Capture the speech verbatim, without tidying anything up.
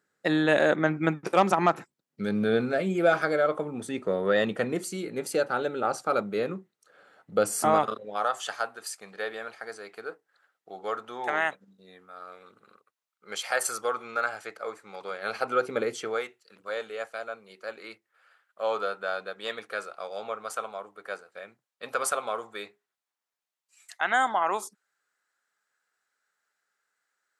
ال من من الدرامز عامةً. من من أي بقى حاجة ليها علاقة بالموسيقى، يعني كان نفسي نفسي أتعلم العزف على البيانو، بس ما آه. ما أعرفش حد في اسكندرية بيعمل حاجة زي كده، وبرضه تمام. يعني ما مش حاسس برضه إن أنا هافيت أوي في الموضوع، يعني أنا لحد دلوقتي ما لقيتش هواية الهواية اللي هي فعلًا يتقال إيه، آه ده ده ده بيعمل كذا، أو عمر مثلًا معروف بكذا، فاهم؟ أنت مثلًا معروف بإيه؟ أنا معروف